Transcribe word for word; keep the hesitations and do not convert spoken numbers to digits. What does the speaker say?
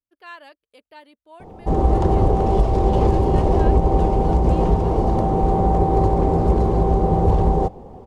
सरकारक एकटा रिपोर्ट मे कहल गेल